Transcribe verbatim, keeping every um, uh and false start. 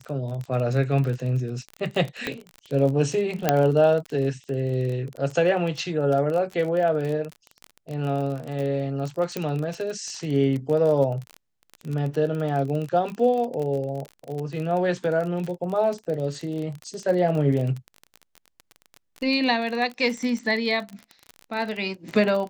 como para hacer competencias. Pero pues sí, la verdad, este, estaría muy chido. La verdad que voy a ver en, lo- en los próximos meses si puedo meterme a algún campo o, o si no voy a esperarme un poco más, pero sí, sí estaría muy bien. Sí, la verdad que sí estaría padre, pero